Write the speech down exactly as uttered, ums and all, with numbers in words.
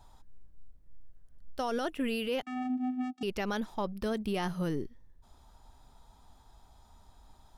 তলত ৰিৰে কেইটামান শব্দ দিয়া হ'ল।